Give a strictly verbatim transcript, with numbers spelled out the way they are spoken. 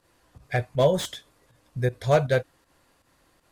At most, they thought that